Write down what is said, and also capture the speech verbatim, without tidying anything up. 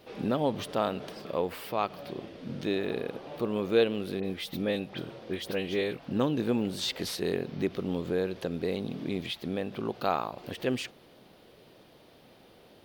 Não obstante ao facto de promovermos o investimento estrangeiro, não devemos esquecer de promover também o investimento local. Nós temos